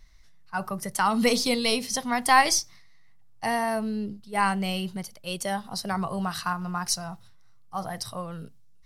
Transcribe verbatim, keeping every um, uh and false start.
hou ik ook totaal een beetje in leven, zeg maar, thuis. Um, ja, nee, met het eten. Als we naar mijn oma gaan, dan maakt ze altijd gewoon